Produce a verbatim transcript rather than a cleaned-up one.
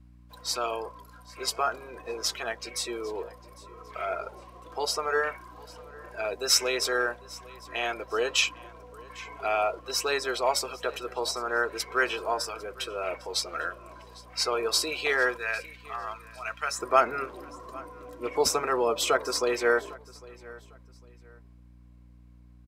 So this button is connected to uh, the pulse limiter, uh, this laser, and the bridge. Uh, this laser is also hooked up to the pulse limiter. This bridge is also hooked up to the pulse limiter. So you'll see here that um, when I press the button, the pulse limiter will obstruct this laser.